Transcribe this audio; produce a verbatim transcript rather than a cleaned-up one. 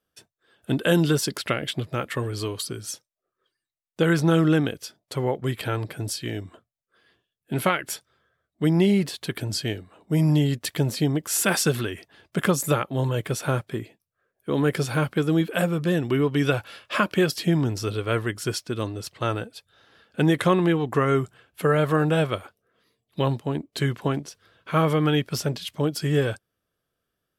and endless extraction of natural resources. There is no limit to what we can consume. In fact, we need to consume. We need to consume excessively because that will make us happy. It will make us happier than we've ever been. We will be the happiest humans that have ever existed on this planet. And the economy will grow forever and ever. One point, two points, however many percentage points a year.